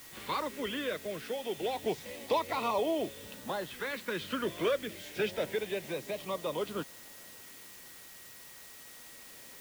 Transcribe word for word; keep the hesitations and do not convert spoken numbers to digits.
Para o Folia, com o show do bloco Toca Raul. Mais festa, Estúdio Club, sexta-feira, dia dezessete, nove da noite, no